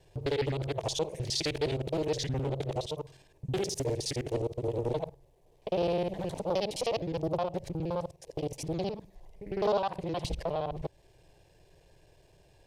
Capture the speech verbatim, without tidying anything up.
de lo que pasó el siete de octubre, sino lo que pasó desde el siete de octubre. Naturalmente była not istnieje, była naciskała